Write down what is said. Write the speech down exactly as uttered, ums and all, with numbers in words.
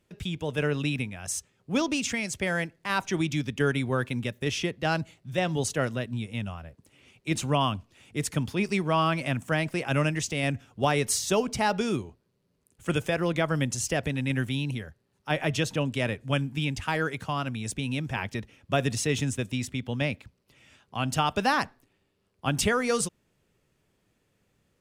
the people that are leading us. We'll be transparent after we do the dirty work and get this shit done. Then we'll start letting you in on it. It's wrong. It's completely wrong. And frankly, I don't understand why it's so taboo for the federal government to step in and intervene here. I, I just don't get it when the entire economy is being impacted by the decisions that these people make. On top of that, Ontario's